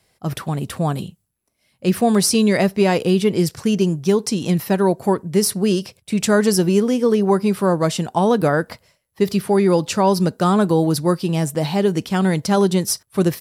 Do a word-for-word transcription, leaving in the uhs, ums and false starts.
of twenty twenty. A former senior F B I agent is pleading guilty in federal court this week to charges of illegally working for a Russian oligarch. fifty-four-year-old Charles McGonigal was working as the head of the counterintelligence for the